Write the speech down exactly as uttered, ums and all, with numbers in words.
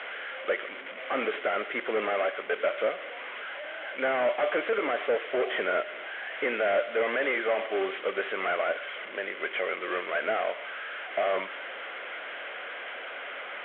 like understand people in my life a bit better. Now, I consider myself fortunate in that there are many examples of this in my life, many of which are in the room right now. Um,